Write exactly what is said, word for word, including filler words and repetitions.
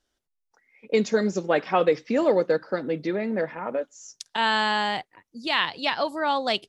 In terms of like how they feel or what they're currently doing, their habits? Uh, yeah, yeah. Overall, like